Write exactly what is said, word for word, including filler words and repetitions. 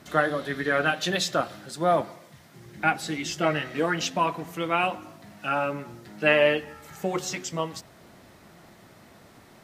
Great, got to do a video of that Genista as well. Absolutely stunning. The orange sparkle flew out. Um, they're four to six months.